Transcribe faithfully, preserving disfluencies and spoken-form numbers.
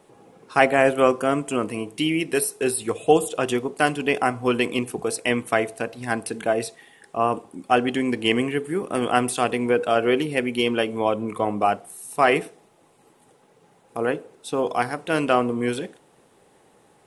Hi guys, welcome to Nothing Geek T V. This is your host Ajay Gupta, and today I'm holding Infocus M five thirty handset, guys. Uh, I'll be doing the gaming review. I'm starting with a really heavy game like Modern Combat five. Alright, so I have turned down the music.